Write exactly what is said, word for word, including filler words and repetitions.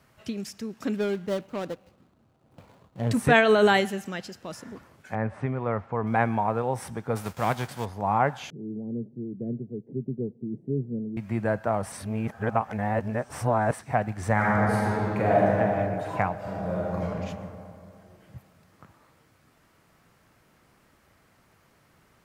teams to convert their product and to parallelize as much as possible. And similar for M E M models, because the project was large, we wanted to identify critical pieces, and we did that our Smith dot net slash had examples to look at and help in the conversion.